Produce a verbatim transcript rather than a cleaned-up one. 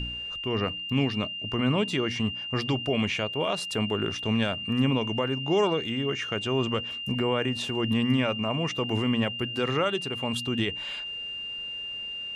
тоже нужно упомянуть, и очень жду помощи от вас, тем более, что у меня немного болит горло, и очень хотелось бы говорить сегодня не одному, чтобы вы меня поддержали. Телефон в студии